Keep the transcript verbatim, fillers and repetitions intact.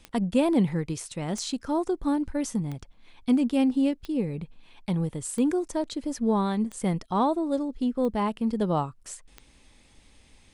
Again in her distress she called upon Percinet, and again he appeared, and with a single touch of his wand sent all the little people back into the box.